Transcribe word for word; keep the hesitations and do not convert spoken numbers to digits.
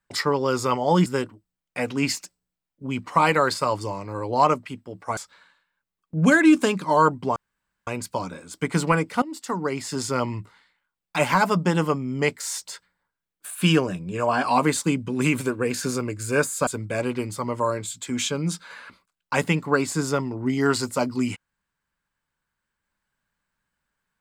culturalism, all these that at least we pride ourselves on, or a lot of people pride. Where do you think our blind spot is? Because when it comes to racism, I have a bit of a mixed feeling. You know, I obviously believe that racism exists. It's embedded in some of our institutions. I think racism rears its ugly